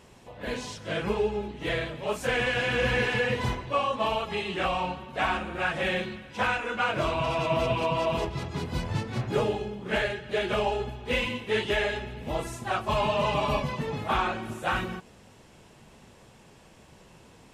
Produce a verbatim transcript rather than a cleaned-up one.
عشق روی حسین با ما بیا در ره کربلا، نور دل و دیده مصطفی فرزند